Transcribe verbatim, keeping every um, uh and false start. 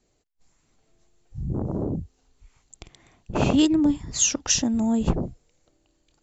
фильмы с шукшиной